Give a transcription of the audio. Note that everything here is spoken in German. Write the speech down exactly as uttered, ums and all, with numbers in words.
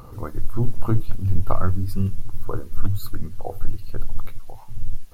Aber die Flutbrücke in den Talwiesen vor dem Fluss wegen Baufälligkeit abgebrochen.